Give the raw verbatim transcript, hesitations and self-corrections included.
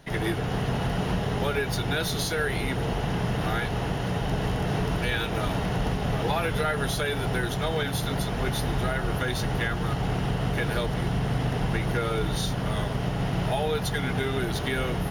it either. But it's a necessary evil, right? And uh, a lot of drivers say that there's no instance in which the driver-facing camera can help you, because um, all it's going to do is give